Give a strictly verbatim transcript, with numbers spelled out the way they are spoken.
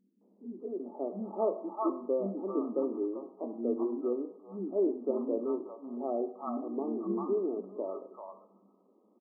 In her heart is the understanding of the region, and from the type among indigenous scholars.